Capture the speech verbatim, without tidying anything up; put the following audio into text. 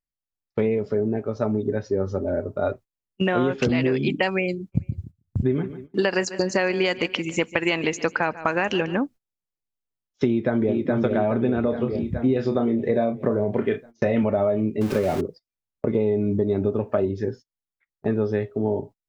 Fue, fue una cosa muy graciosa, la verdad. Oye, No, fue claro. Y muy... también Dime. la responsabilidad de que si se perdían les tocaba pagarlo, ¿no? Sí, también, y nos tocaba ordenar otros, y eso también era un problema porque se demoraba en entregarlos, porque en- venían de otros países. Entonces, como